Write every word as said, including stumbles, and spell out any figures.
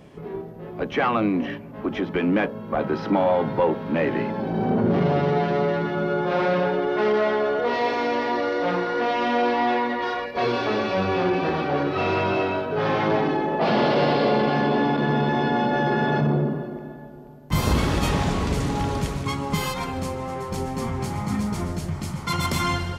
A challenge which has been met by the small boat navy.